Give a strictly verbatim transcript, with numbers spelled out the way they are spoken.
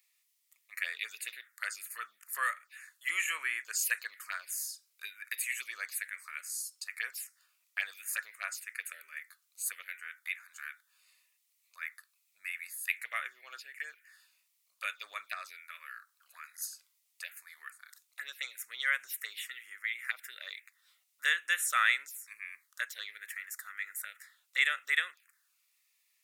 Okay, if the ticket prices for for usually the second class, it's usually like second class tickets, and if the second class tickets are like seven hundred, eight hundred, like maybe think about if you want to take it, but the one thousand dollar ones definitely worth it. And the thing is, when you're at the station, you really have to like there there's signs mm-hmm. that tell you when the train is coming and stuff. They don't they don't